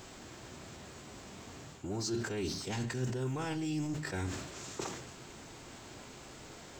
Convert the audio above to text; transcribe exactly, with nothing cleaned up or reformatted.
музыка ягода малинка.